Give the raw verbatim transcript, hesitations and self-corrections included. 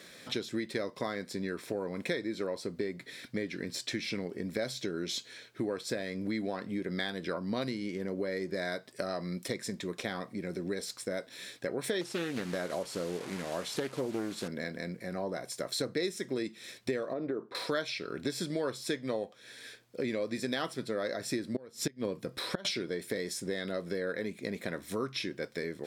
just retail clients in your four oh one k. These are also big, major institutional investors who are saying, we want you to manage our money in a way that um, takes into account, you know, the risks that, that we're facing, and that also, you know, our stakeholders and, and, and, and all that stuff. So basically, they're under pressure. This is more a signal. You know, these announcements are, I, I see as more a signal of the pressure they face than of their any any kind of virtue that they've